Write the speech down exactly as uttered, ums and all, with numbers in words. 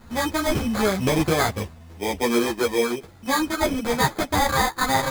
Buon pomeriggio. Ben ritrovato. Buon pomeriggio a voi. Buon pomeriggio, grazie per aver